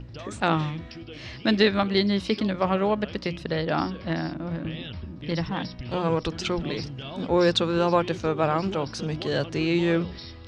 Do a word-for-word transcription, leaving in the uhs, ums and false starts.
Ja. Men du, man blir nyfiken nu. Vad har Robert betytt för dig då? Eh, i det här? Ja, han har varit otroligt. Och jag tror vi har varit det för varandra också mycket i att det är ju